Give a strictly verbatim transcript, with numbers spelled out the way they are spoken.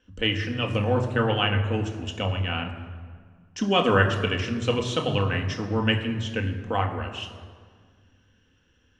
occupation of the North Carolina coast was going on, two other expeditions of a similar nature were making steady progress.